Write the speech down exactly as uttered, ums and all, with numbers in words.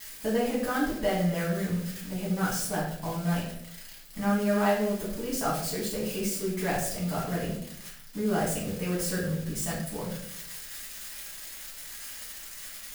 For they had gone to bed in their room. They had not slept all night. And on the arrival of the police officers, they hastily dressed and got ready, realizing that they would certainly be sent for.